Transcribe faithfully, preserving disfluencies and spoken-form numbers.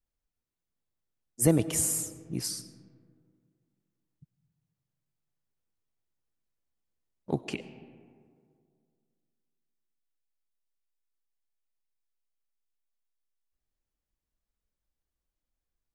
Zemeckis, isso. O quê?